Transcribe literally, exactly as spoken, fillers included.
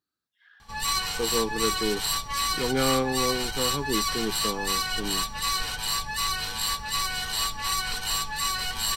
저가 그래도 영양사 하고 있으니까 좀